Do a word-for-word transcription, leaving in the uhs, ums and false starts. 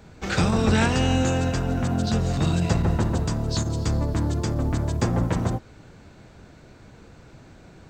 Cold as a voice.